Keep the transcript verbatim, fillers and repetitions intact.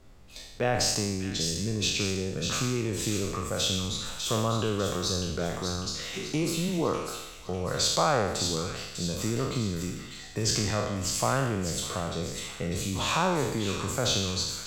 Backstage, administrative, and creative field professionals from underrepresented backgrounds. If you work or aspire to work in the theater community, this can help you find your next project. And if you hire theater professionals,